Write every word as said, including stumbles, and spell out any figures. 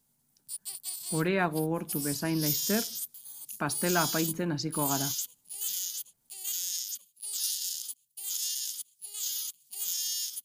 Orea gogortu bezain laster, pastela apaintzen hasiko gara.